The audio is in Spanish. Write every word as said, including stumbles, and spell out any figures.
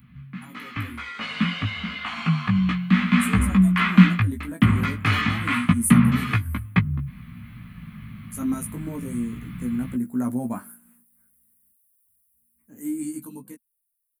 Sí, o sea, no como una película que yo de trama y, y saco una idea. O sea, más como de, de una película boba. Y, y como que